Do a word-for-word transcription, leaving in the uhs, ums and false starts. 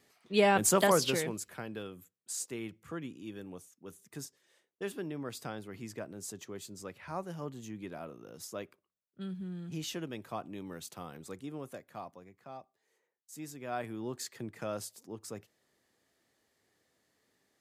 Yeah, and so that's far this true. one's kind of stayed pretty even with with because there's been numerous times where he's gotten in situations like, how the hell did you get out of this? Like, mm-hmm. he should have been caught numerous times. Like, even with that cop, like a cop sees a guy who looks concussed, looks like